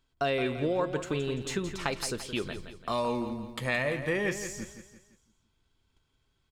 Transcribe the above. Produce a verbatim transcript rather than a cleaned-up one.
A war between two types of human. Okay, this...